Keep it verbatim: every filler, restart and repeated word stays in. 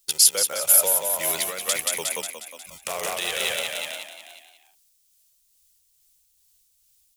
Inspector Farm, he was renting for Baradia.